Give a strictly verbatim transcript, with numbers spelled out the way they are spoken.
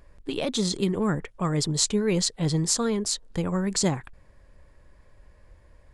The edges in art are as mysterious as in science they are exact.